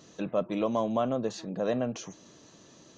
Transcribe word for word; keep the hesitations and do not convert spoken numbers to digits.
El papiloma humano desencadena en su